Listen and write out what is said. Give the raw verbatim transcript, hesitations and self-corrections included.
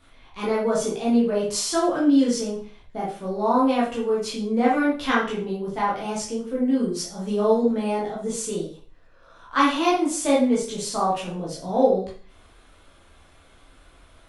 and I was at any rate so amusing that for long afterwards he never encountered me without asking for news of the old man of the sea. I hadn't said Mister Saltram was old.